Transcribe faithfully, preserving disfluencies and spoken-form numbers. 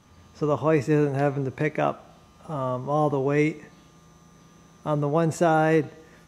so the hoist isn't having to pick up um, all the weight on the one side.